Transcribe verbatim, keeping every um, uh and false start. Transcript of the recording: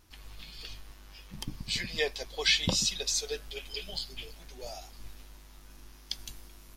Juliette approchait ici la sonnette de nuit du boudoir.